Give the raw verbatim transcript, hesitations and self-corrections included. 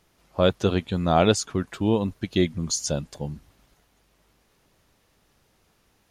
Heute regionales Kultur- und Begegnungszentrum.